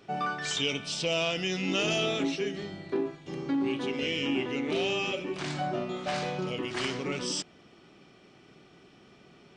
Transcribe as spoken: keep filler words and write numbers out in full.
Сердцами нашими, ведь мы играли, а где в России